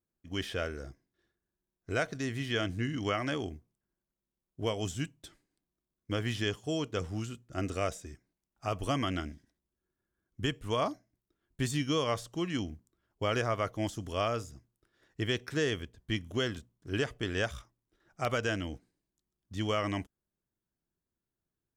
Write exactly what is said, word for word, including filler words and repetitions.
Gwechal. Lak de vije an nu war neo. War o zut, ma vije ro da houzout an drase. Abram anan. Beploa, pezigor ar skolioù, war le ha vakans ou braz, evek klevet pe gwelt l'er pe l'er, abadano, diwar an